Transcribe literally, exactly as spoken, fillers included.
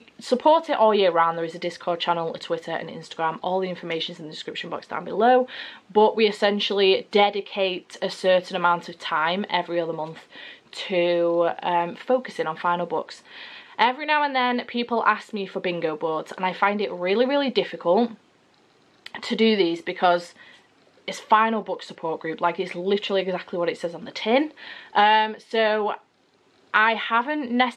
support it all year round. There is a Discord channel, a Twitter and Instagram. All the information is in the description box down below. But we essentially dedicate a certain amount of time every other month to um, focusing on final books. Every now and then people ask me for bingo boards, and I find it really, really difficult to do these because it's final book support group. Like, it's literally exactly what it says on the tin. Um, so I haven't necessarily